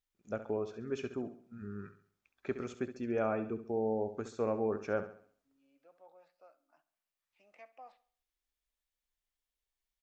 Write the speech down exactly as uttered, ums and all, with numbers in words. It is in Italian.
da cosa. Invece tu, mh, che prospettive hai dopo questo lavoro? Cioè, Quindi dopo questo... Finché posso...